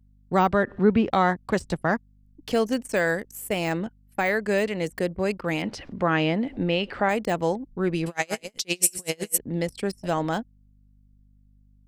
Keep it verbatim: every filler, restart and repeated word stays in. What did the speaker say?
Robert Ruby R. Christopher, Kilted Sir Sam, Firegood and his good boy Grant, Brian, May Cry Devil, Ruby Riot, J Swizz, Mistress Velma,